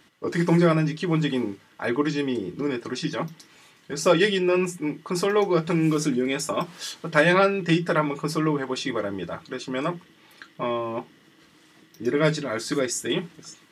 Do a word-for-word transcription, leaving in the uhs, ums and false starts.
어떻게 동작하는지 기본적인 알고리즘이 눈에 들어오시죠. 그래서 여기 있는 콘솔 로그 같은 것을 이용해서 다양한 데이터를 한번 콘솔 로그 해보시기 바랍니다. 그러시면은 어 여러 가지를 알 수가 있어요.